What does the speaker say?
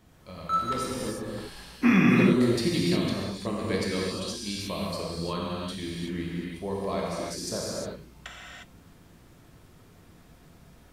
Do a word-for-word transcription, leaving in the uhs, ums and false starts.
Uh, the rest of the we're going to continue counting from the base note, which is E five. So one, two, three, four, five, six, seven.